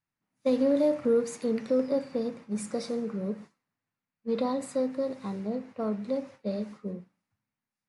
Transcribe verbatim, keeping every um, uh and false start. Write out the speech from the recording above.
Regular groups include a faith discussion group, viral circle and a toddler play group.